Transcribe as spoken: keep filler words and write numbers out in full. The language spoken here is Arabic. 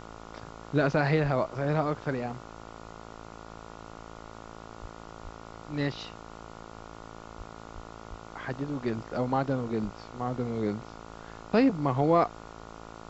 لا سهلها بقى، سهلها اكتر يا عم. ماشي. حديد وجلد او معدن وجلد، معدن وجلد. طيب ما هو